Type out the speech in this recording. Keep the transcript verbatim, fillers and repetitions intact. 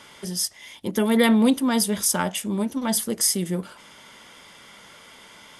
Então ele é muito mais versátil, muito mais flexível.